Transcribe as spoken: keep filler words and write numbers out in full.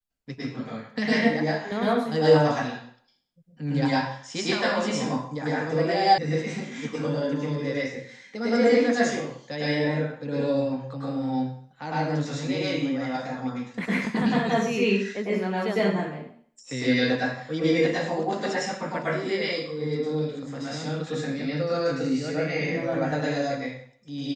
Disculpame. Ya, ¿no? Ahí voy a bajar. Ya, si está buenísimo, ya, te mandaría te mandaría la inflación, te voy a ver, pero como Arnold Schwarzenegger y me voy a bajar la mamita. Sí, es una opción también. Sí, Violeta. Oye, Violeta, fue un gusto, gracias por compartir eh, toda tu información, tus sentimientos, tus decisiones, bastante agradable. Y